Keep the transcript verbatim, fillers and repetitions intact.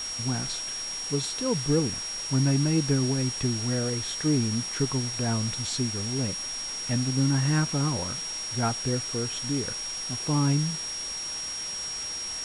west was still brilliant when they made their way to where a stream trickled down to Cedar Lake, and within a half hour got their first deer, a fine